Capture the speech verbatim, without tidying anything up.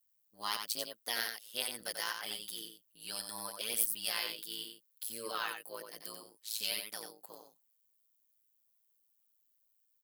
ꯋꯥꯆꯦꯞꯇ ꯍꯦꯟꯕꯗ ꯑꯩꯒꯤ ꯌꯣꯅꯣ ꯑꯦꯁ ꯕꯤ ꯑꯥꯏꯒꯤ ꯀ꯭ꯌꯨ ꯑꯥꯔ ꯀꯣꯗ ꯑꯗꯨ ꯁꯦꯌꯔ ꯇꯧꯈꯣ꯫